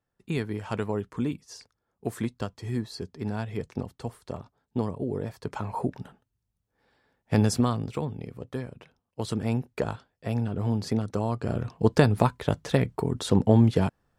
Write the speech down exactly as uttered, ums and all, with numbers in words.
Evi hade varit polis och flyttat till huset i närheten av Tofta några år efter pensionen. Hennes man Ronny var död och som änka ägnade hon sina dagar åt den vackra trädgård som omger